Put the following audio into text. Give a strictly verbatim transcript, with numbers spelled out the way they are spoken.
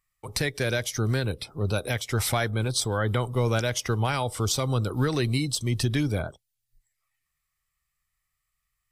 take that extra minute or that extra five minutes, or I don't go that extra mile for someone that really needs me to do that.